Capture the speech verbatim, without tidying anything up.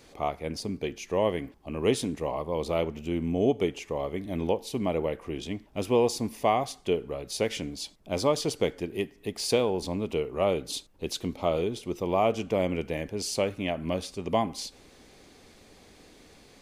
park and some beach driving. On a recent drive, I was able to do more beach driving and lots of motorway cruising, as well as some fast dirt road sections. As I suspected, it excels on the dirt roads. It's composed with the larger diameter dampers soaking up most of the bumps.